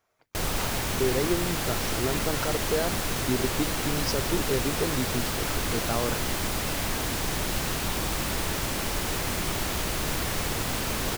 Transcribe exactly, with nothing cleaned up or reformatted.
Beraien hitza zalantzan jartzea birriktimizatu egiten dituzte, eta horrek.